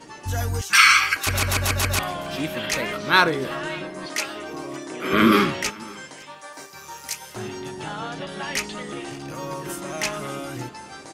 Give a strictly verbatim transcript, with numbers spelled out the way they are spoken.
She finna take him out of here.